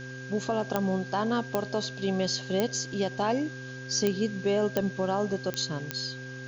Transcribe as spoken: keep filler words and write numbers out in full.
Bufa la tramuntana, porta els primers freds i a tall seguit ve el temporal de Tots Sants.